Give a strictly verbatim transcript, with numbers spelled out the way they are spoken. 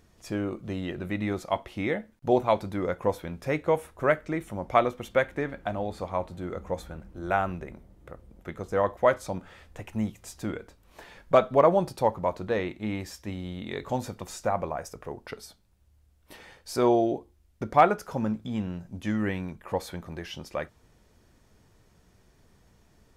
to the, the videos up here, both how to do a crosswind takeoff correctly from a pilot's perspective and also how to do a crosswind landing, because there are quite some techniques to it. But what I want to talk about today is the concept of stabilized approaches. So the pilot coming in during crosswind conditions like